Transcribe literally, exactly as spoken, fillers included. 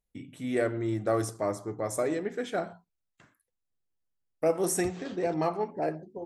que que ia me dar o espaço para eu passar, ia me fechar. Para você entender a má vontade do povo.